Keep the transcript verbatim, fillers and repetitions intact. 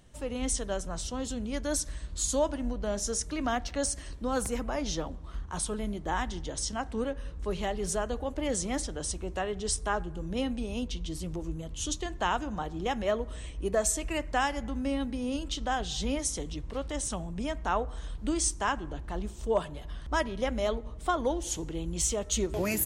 Conferência das Nações Unidas sobre Mudanças Climáticas no Azerbaijão. A solenidade de assinatura foi realizada com a presença da secretária de Estado do Meio Ambiente e Desenvolvimento Sustentável, Marília Mello, e da secretária do Meio Ambiente da Agência de Proteção Ambiental do Estado da Califórnia. Marília Mello falou sobre a iniciativa.